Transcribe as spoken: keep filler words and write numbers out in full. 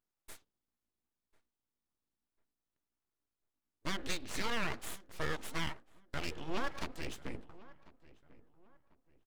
Not the Xerox, so it's not. I mean, look at these people.